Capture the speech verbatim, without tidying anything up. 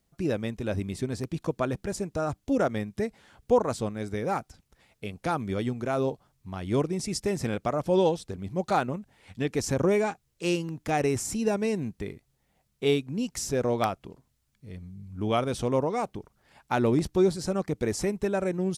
rápidamente las dimisiones episcopales presentadas puramente por razones de edad. En cambio, hay un grado mayor de insistencia en el párrafo dos del mismo canon, en el que se ruega encarecidamente, ignixe rogatur, en lugar de solo rogatur, al obispo diocesano que presente la renuncia